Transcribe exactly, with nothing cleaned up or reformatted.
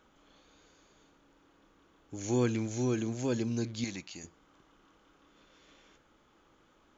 валим валим валим на гелике